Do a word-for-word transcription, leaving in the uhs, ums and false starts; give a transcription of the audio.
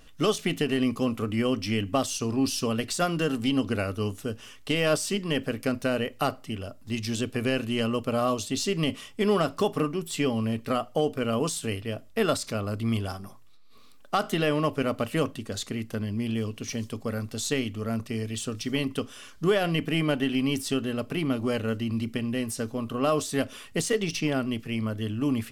L'ospite dell'incontro di oggi è il basso russo Alexander Vinogradov, che è a Sydney per cantare Attila di Giuseppe Verdi all'Opera House di Sydney in una coproduzione tra Opera Australia e la Scala di Milano. Attila è un'opera patriottica scritta nel milleottocentoquarantasei durante il Risorgimento, due anni prima dell'inizio della prima guerra d'indipendenza contro l'Austria e sedici anni prima dell'unificazione